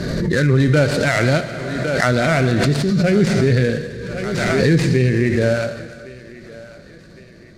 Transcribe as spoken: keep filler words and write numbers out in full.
لأنه لباس أعلى على أعلى الجسم فيشبه يشبه الرداء.